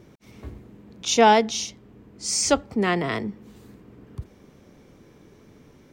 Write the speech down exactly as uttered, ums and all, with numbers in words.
Judge Suknanan.